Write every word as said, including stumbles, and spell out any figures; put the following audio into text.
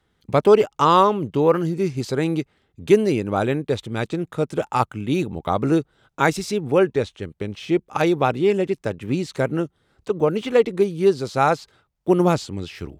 بطور عام دورن ہٕنٛدِ حصہٕ رنگہِ گِنٛدنہٕ یِنہٕ والٮ۪ن ٹیسٹ میچن خٲطرٕ اکھ لیگ مقابلہٕ، I C C world test champion شپ، آیہِ واریٛاہہِ لٹہِ تجویز کرنہٕ تہٕ گۄڈٕنچہِ لٹہِ گٔیہِ یہِ زٕ ساس کُنوُہ ہَس منٛز شروع۔